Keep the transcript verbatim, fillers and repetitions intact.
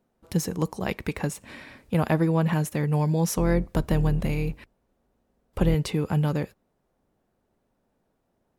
does it look like? Because, you know, everyone has their normal sword, but then when they put it into another